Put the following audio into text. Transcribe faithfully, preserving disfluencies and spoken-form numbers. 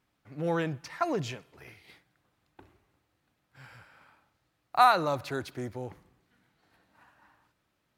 more intelligently. I love church people.